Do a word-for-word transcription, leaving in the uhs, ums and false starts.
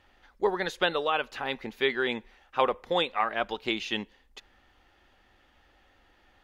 where we're going to spend a lot of time configuring how to point our application